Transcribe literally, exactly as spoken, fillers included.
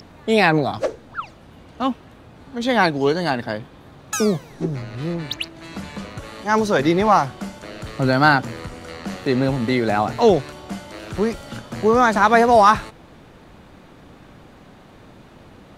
นี่งานมึงเหรอเอ้าไม่ใช่งานกูแล้วจะงานใครอู้งานมึงสวยดีนี่ว่ะขอบใจมากฝีมือผมดีอยู่แล้วอ่ะโอ้อุ้ยกูไม่มาช้าไปใช่ป่าววะ